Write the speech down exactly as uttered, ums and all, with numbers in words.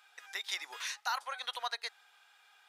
দেখিয়ে দিব, তারপরে কিন্তু তোমাদেরকে